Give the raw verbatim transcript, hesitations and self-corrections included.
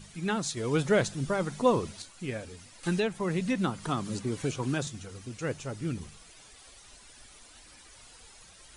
Ignacio was dressed in private clothes, he added, and therefore he did not come as the official messenger of the Dread Tribunal.